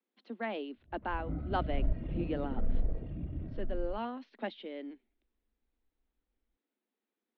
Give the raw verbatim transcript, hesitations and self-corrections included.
to rave about loving who you love. So the last question